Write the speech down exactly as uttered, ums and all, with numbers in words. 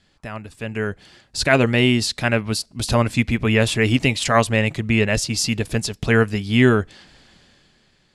down defender. Skylar Mays kind of was, was telling a few people yesterday he thinks Charles Manning could be an S E C Defensive Player of the Year.